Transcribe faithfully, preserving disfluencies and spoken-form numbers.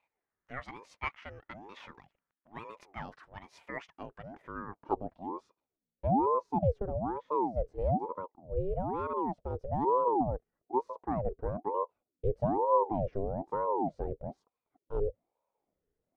There's an inspection initially, when it's built, when it's first opened for public use. And then the city sort of washes its hands of it. We don't have any responsibility anymore. This is private property. It's on your Bayshore, it's on your Cypress. Um,